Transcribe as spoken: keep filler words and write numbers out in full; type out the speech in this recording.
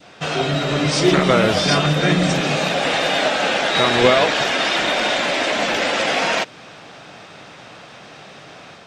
Chavez done well.